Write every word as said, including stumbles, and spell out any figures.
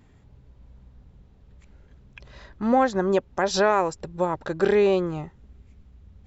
можно мне пожалуйста бабка гренни